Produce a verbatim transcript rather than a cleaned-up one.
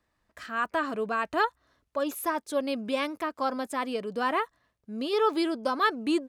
खाताहरूबाट पैसा चोर्ने ब्याङ्कका कर्मचारीहरूद्वारा मेरो विरुद्धमा विद्रोह